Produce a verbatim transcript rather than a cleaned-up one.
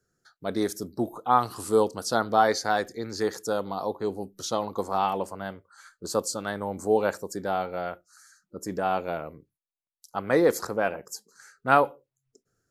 Maar die heeft het boek aangevuld met zijn wijsheid, inzichten, maar ook heel veel persoonlijke verhalen van hem. Dus dat is een enorm voorrecht dat hij daar, uh, dat hij daar uh, aan mee heeft gewerkt. Nou,